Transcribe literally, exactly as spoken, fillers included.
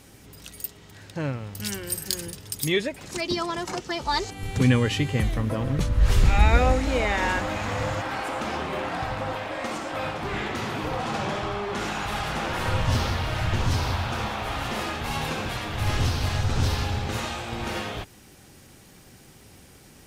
Hmm. Mm-hmm. Music? Radio one oh four point one. We know where she came from, don't we? Oh, yeah.